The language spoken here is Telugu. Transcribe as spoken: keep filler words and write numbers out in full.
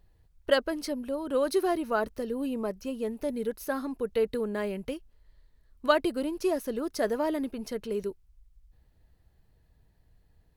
ప్రపంచంలో రోజువారీ వార్తలు ఈ మధ్య ఎంత నిరుత్సాహం పుట్టేట్టు ఉన్నాయంటే, వాటి గురించి అసలు చదవాలనిపించట్లేదు.